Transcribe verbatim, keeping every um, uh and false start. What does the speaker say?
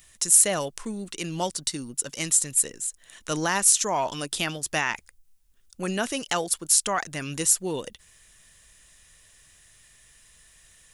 to sell proved in multitudes of instances the last straw on the camel's back. When nothing else would start them, this would.